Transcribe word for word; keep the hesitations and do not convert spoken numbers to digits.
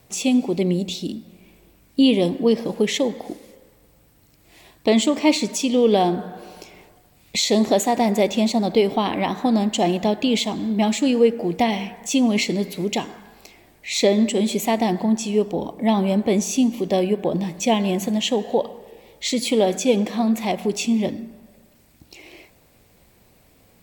千古的谜题，艺人为何会受苦？本书开始记录了神和撒旦在天上的对话，然后呢，转移到地上，描述一位古代敬畏神的族长。神准许撒旦攻击约伯，让原本幸福的约伯呢，接二连三的受祸，失去了健康、财富、亲人。